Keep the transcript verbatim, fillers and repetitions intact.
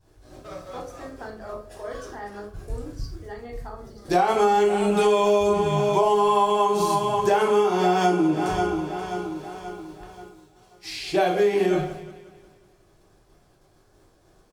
Trotzdem fand auch Golzheimer Grund, lange kaum sich... Damen, du باز دمم شبیه